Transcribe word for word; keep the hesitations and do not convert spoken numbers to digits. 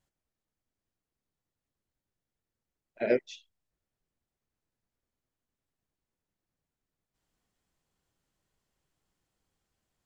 عايش.